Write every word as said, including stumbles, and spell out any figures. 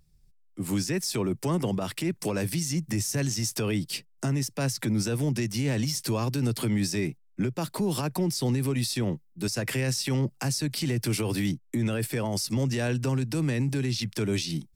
Vous êtes sur le point d'embarquer pour la visite des salles historiques, un espace que nous avons dédié à l'histoire de notre musée. Le parcours raconte son évolution, de sa création à ce qu'il est aujourd'hui, une référence mondiale dans le domaine de l'égyptologie.